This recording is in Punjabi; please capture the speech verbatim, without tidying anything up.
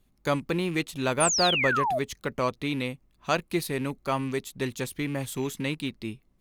ਕੰਪਨੀ ਵਿੱਚ ਲਗਾਤਾਰ ਬਜਟ ਵਿੱਚ ਕਟੌਤੀ ਨੇ ਹਰ ਕਿਸੇ ਨੂੰ ਕੰਮ ਵਿੱਚ ਦਿਲਚਸਪੀ ਮਹਿਸੂਸ ਨਹੀਂ ਕੀਤੀ।